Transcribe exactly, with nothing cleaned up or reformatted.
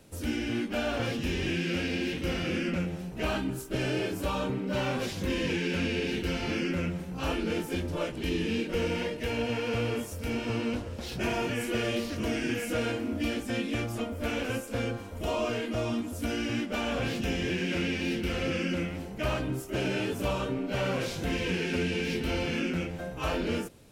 Über jeden ganz besonders schweden, alle sind heute liebe Gäste. Herzlich grüßen wir sie hier zum Feste, freuen uns über jeden ganz besonders schweden.